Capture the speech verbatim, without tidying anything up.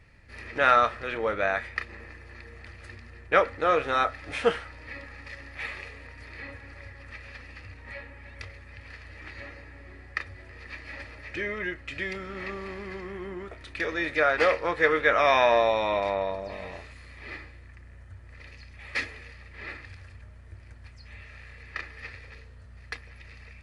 No, there's a way back. Nope, no there's not. do do do do. Let's kill these guys. Oh, okay, we've got. Oh.